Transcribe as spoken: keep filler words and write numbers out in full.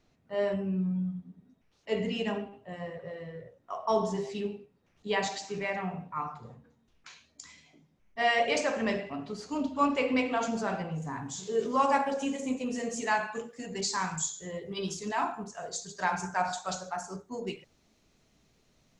um, aderiram uh, uh, ao desafio e acho que estiveram à altura. Uh, este é o primeiro ponto. O segundo ponto é como é que nós nos organizamos. Uh, logo à partida sentimos a necessidade, porque deixámos, uh, no início não, estruturámos a tal resposta para a saúde pública,